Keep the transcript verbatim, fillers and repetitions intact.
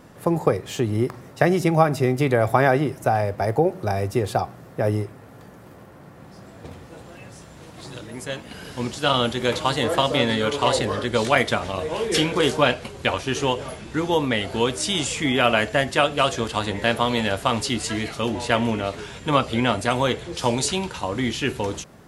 峰会事宜。详细情况，请记者黄耀义在白宫来介绍。耀义。 我们知道，这个朝鲜方面呢，有朝鲜的这个外长啊金桂冠表示说，如果美国继续要来单要要求朝鲜单方面的放弃其核武项目呢，那么平壤将会重新考虑是否